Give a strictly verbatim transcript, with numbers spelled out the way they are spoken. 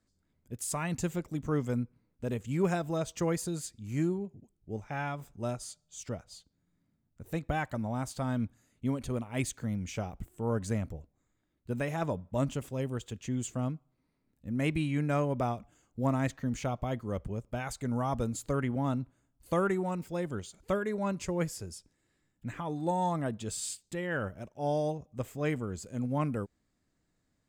It's scientifically proven that if you have less choices, you will have less stress. Now think back on the last time you went to an ice cream shop, for example. Did they have a bunch of flavors to choose from? And maybe you know about one ice cream shop I grew up with, Baskin Robbins, thirty-one. thirty-one flavors, thirty-one choices. And how long I'd just stare at all the flavors and wonder,